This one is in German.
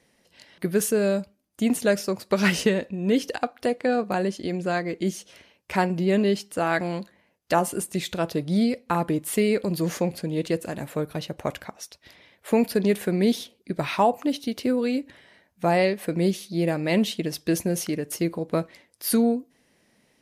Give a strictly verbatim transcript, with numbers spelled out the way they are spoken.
gewisse Dienstleistungsbereiche nicht abdecke, weil ich eben sage, ich kann dir nicht sagen, das ist die Strategie A B C und so funktioniert jetzt ein erfolgreicher Podcast. Funktioniert für mich überhaupt nicht die Theorie, weil für mich jeder Mensch, jedes Business, jede Zielgruppe zu